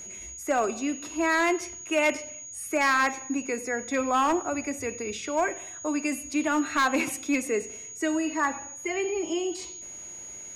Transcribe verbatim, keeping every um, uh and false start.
So you can't get sad because they're too long or because they're too short or because you don't have excuses. So we have seventeen inch